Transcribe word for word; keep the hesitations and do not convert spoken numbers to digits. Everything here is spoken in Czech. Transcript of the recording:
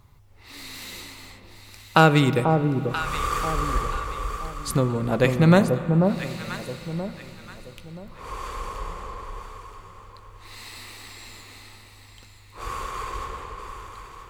A výdech. Znovu nadechneme.